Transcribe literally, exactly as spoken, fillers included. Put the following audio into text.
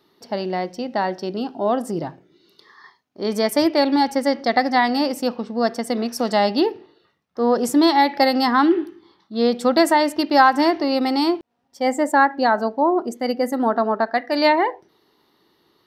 हरी इलायची, दालचीनी और ज़ीरा। ये जैसे ही तेल में अच्छे से चटक जाएंगे, इसकी खुशबू अच्छे से मिक्स हो जाएगी, तो इसमें ऐड करेंगे हम, ये छोटे साइज़ की प्याज है, तो ये मैंने छः से सात प्याज़ों को इस तरीके से मोटा मोटा कट कर लिया है।